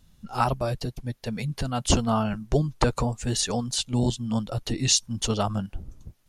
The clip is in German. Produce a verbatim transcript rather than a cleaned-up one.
Arbeitet mit dem Internationalen Bund der Konfessionslosen und Atheisten zusammen.